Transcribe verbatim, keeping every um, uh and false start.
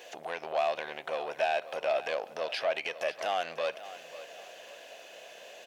where the Wild are going to go with that, but uh, they'll they'll try to get that done. But